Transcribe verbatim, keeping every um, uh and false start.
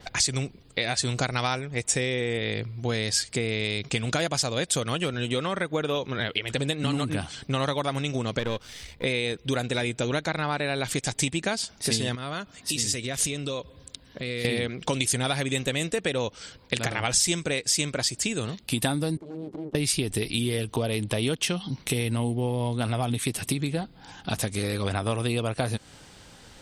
ha sido un, ha sido un carnaval este pues que, que nunca había pasado esto, ¿no? Yo, yo no recuerdo, evidentemente no, no, no, no lo recordamos ninguno, pero eh, durante la dictadura el carnaval eran las fiestas típicas, que sí. se llamaba, sí. y se seguía haciendo... Eh, sí. condicionadas evidentemente, pero el claro. carnaval siempre siempre ha existido, ¿no? Quitando en treinta y siete y el cuarenta y ocho, que no hubo carnaval ni fiestas típicas, hasta que el gobernador Rodríguez Balcarce